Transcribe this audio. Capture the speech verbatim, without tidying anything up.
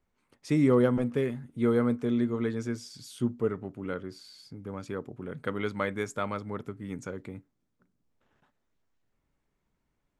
Sí, y obviamente, y obviamente el League of Legends es súper popular, es demasiado popular. En cambio, el Smite está más muerto que quién sabe qué.